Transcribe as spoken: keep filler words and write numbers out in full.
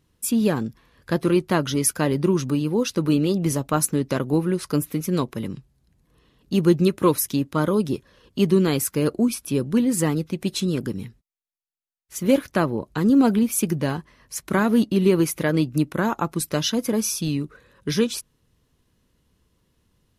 россиян, которые также искали дружбы его, чтобы иметь безопасную торговлю с Константинополем. Ибо Днепровские пороги и Дунайское устье были заняты печенегами. Сверх того, они могли всегда с правой и левой стороны Днепра опустошать Россию, жечь